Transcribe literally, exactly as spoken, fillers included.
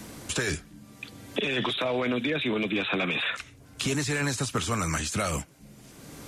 Usted. Eh, Gustavo, buenos días y buenos días a la mesa. ¿Quiénes eran estas personas, magistrado?